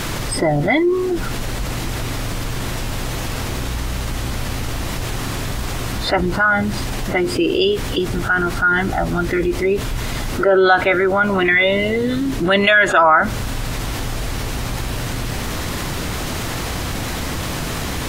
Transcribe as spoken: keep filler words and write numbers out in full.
seven, seven times. I see eight, eighth and final time at one thirty-three. Good luck, everyone. Winner is, winners are